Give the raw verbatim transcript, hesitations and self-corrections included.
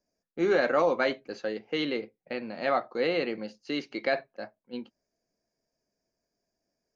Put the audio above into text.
ÜRO väitel sai heli enne evakueerimist siiski kätte mingi